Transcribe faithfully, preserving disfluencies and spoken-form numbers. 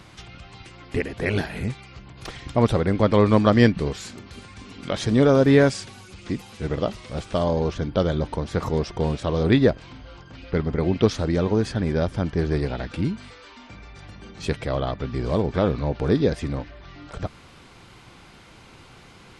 Tiene tela, ¿eh? Vamos a ver, en cuanto a los nombramientos, la señora Darias, sí, es verdad, ha estado sentada en los consejos con Salvador Illa, pero me pregunto, ¿sabía algo de sanidad antes de llegar aquí? Si es que ahora ha aprendido algo, claro, no por ella, sino...